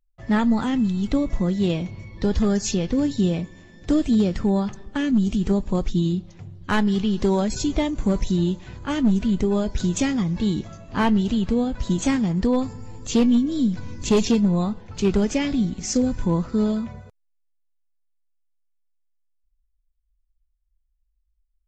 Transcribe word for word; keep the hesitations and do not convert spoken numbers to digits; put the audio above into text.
南无阿弥多婆耶，多托且多耶，多迪耶托阿弥利多婆毗，阿弥利多悉丹婆毗，阿弥利多毗迦兰帝，阿弥利多毗迦兰多，切弥尼切切挪智多迦利娑婆诃。